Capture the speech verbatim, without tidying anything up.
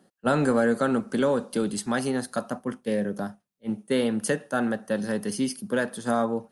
Langevarju kandnud piloot jõudis masinas katapulteeruda, ent T M Z andmetel sai ta siiski põletushaavu